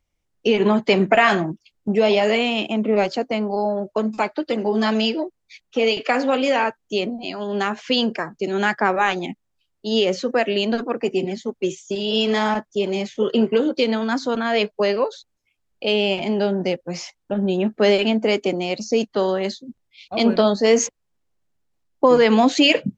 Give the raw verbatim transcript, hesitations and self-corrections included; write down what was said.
irnos temprano. Yo allá de en Riohacha tengo un contacto, tengo un amigo que de casualidad tiene una finca, tiene una cabaña y es súper lindo porque tiene su piscina, tiene su, incluso tiene una zona de juegos eh, en donde pues los niños pueden entretenerse y todo eso. Ah, bueno. Entonces podemos ir